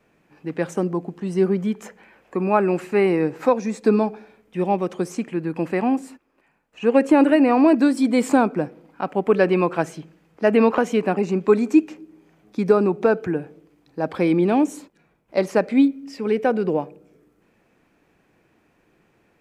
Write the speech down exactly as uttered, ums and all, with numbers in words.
Des personnes beaucoup plus érudites que moi l'ont fait fort justement durant votre cycle de conférences. Je retiendrai néanmoins deux idées simples à propos de la démocratie. La démocratie est un régime politique qui donne au peuple la prééminence. Elle s'appuie sur l'état de droit.